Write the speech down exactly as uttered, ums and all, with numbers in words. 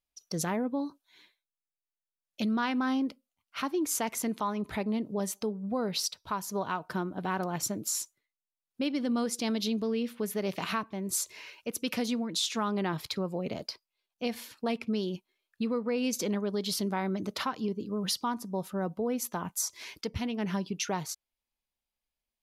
desirable. In my mind, having sex and falling pregnant was the worst possible outcome of adolescence. Maybe the most damaging belief was that if it happens, it's because you weren't strong enough to avoid it. If, like me, you were raised in a religious environment that taught you that you were responsible for a boy's thoughts, depending on how you dressed.